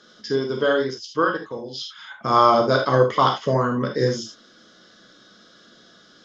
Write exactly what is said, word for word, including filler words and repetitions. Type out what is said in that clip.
to the various verticals uh, that our platform is